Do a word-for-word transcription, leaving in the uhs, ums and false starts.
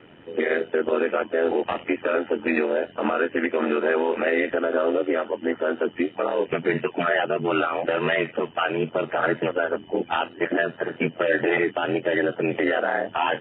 Gas से दौरे काटते हैं वो आपकी सहन शक्ति जो है हमारे से भी कमजोर है। वो मैं ये कहना चाहूंगा कि आप अपनी सहन शक्ति बढ़ाओ। मैं पिंटू कुमार यादव बोल रहा हूँ सर। मैं एक तो पानी पर कहानी सुनाता है सबको। आप देखना है धरती पर ढेर पानी का जलस्तर नीचे जा रहा है। आज